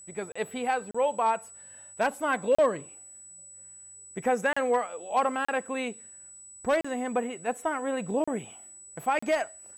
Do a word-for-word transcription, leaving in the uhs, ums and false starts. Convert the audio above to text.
Because if he has robots, that's not glory. Because then we're automatically praising him, but he, that's not really glory. If I get